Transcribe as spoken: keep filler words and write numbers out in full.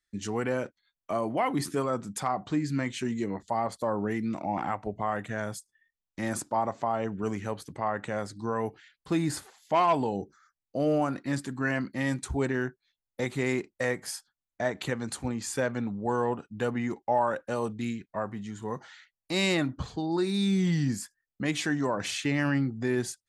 enjoy that. Uh, while we still at the top, please make sure you give a five-star rating on Apple Podcasts and Spotify. It really helps the podcast grow. Please follow on Instagram and Twitter, aka X, at Kevin twenty-seven World, W R L D, R P Juice World. And please make sure you are sharing this